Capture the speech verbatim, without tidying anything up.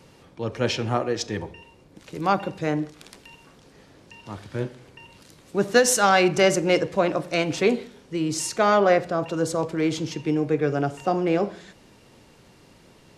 Blood pressure and heart rate stable. Okay, mark a pen. Mark a pen. With this, I designate the point of entry. The scar left after this operation should be no bigger than a thumbnail.